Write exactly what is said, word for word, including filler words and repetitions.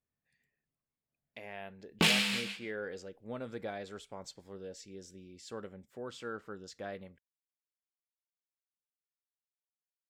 And Jack Napier is like one of the guys responsible for this. He is the sort of enforcer for this guy named